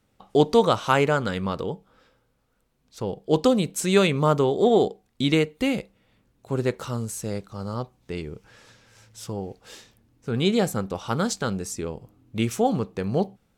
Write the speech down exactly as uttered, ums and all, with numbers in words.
音が入らない窓、そう、音に強い窓を入れて、これで完成かなっていう。そう。そうニディアさんと話したんですよ。リフォームっても